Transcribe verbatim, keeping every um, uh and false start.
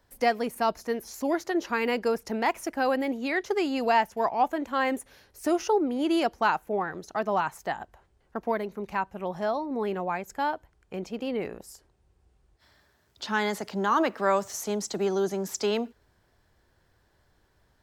Deadly substance sourced in China goes to Mexico and then here to the U S, where oftentimes social media platforms are the last step. Reporting from Capitol Hill, Melina Weiskup, N T D News. China's economic growth seems to be losing steam.